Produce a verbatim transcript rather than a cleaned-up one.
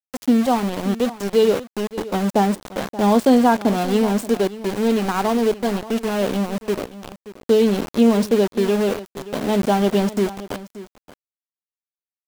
青少年你就直接有七十分三十分，然后剩下可能英文四个字，因为你拿到那个证你必须要有英文四个字，所以你英文四个字就会有十分，那你这样就变四十分。